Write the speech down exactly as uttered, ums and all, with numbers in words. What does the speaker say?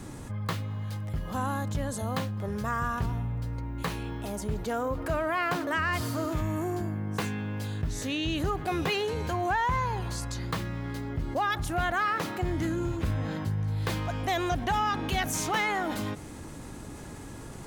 They watch us open-mouthed as we joke around like fools. See who can be the worst, watch what I can do. But then the door gets slammed